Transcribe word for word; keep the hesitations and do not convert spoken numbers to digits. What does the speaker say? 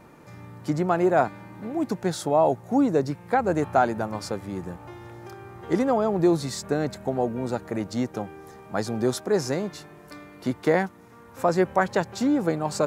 que de maneira muito pessoal cuida de cada detalhe da nossa vida. Ele não é um Deus distante, como alguns acreditam, mas um Deus presente, que quer fazer parte ativa em nossa